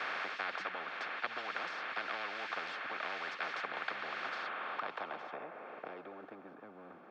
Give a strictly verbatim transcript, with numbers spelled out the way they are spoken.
ask about a bonus, and all workers will always ask about a bonus. I cannot say. I don't think it's ever